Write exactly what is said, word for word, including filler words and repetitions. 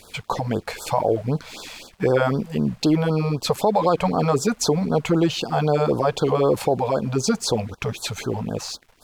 Comic vor Augen, in denen zur Vorbereitung einer Sitzung natürlich eine weitere vorbereitende Sitzung durchzuführen ist.